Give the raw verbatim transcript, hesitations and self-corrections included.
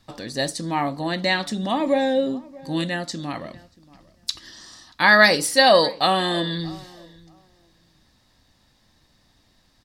authors. That's tomorrow. Going down tomorrow. Going down tomorrow. All right. So, um,